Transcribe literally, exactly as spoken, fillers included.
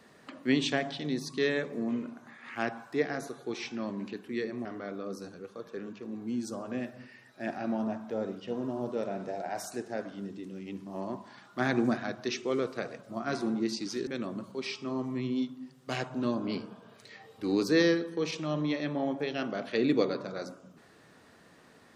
و این شکی نیست که اون حدی از خوشنامی که توی امام لازمه به خاطر اینکه اون میزانه امانت داری که اونها دارن در اصل تبیین دین و اینها معلومه حدش بالاتره. ما از اون یه چیزی به نام خوشنامی بدنامی، دوز خوشنامی امام و پیغمبر خیلی بالاتر از